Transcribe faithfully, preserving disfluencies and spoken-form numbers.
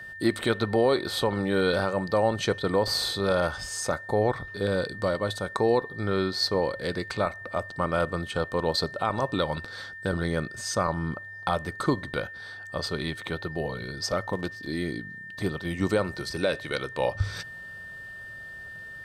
I F K Göteborg som ju häromdagen köpte loss eh, Sakor, eh, Baybash Sakor. Nu så är det klart att man även köper loss ett annat lån, nämligen Sam Adekugbe, alltså i F K Göteborg. Sakor tillhörde Juventus, det lät ju väldigt bra.